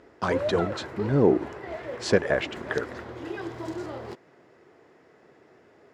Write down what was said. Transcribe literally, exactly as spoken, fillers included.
I don't know, said Ashton-Kirk.